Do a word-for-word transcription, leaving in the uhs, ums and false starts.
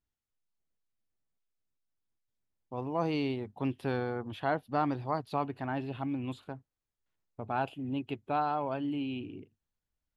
والله كنت مش عارف بعمل، واحد صاحبي كان عايز يحمل نسخة، فبعت لي اللينك بتاعها وقال لي